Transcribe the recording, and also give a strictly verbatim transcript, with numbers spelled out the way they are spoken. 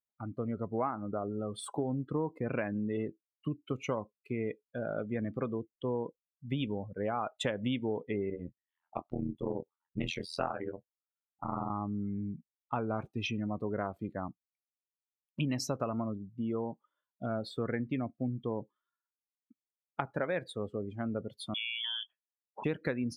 Antonio Capuano dallo scontro che rende tutto ciò che uh, viene prodotto vivo, reale, cioè vivo e appunto necessario um, all'arte cinematografica. Innestata la mano di Dio, uh, Sorrentino appunto attraverso la sua vicenda personale cerca di